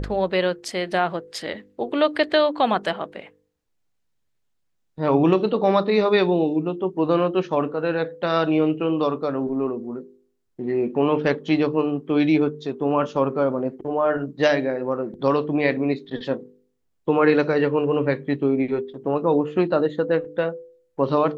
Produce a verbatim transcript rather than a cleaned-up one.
ধোঁয়া বেরোচ্ছে যা হচ্ছে, ওগুলোকে তো কমাতে হবে। হ্যাঁ, ওগুলোকে তো কমাতেই হবে, এবং ওগুলো তো প্রধানত সরকারের একটা নিয়ন্ত্রণ দরকার ওগুলোর উপরে। যে কোনো ফ্যাক্টরি যখন তৈরি হচ্ছে, তোমার সরকার মানে তোমার জায়গায়, ধরো ধরো তুমি অ্যাডমিনিস্ট্রেশন, তোমার এলাকায় যখন কোনো ফ্যাক্টরি তৈরি হচ্ছে, তোমাকে অবশ্যই তাদের সাথে একটা কথাবার্তা